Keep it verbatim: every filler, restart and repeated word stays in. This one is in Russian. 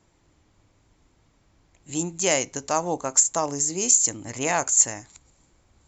виндяй до того как стал известен реакция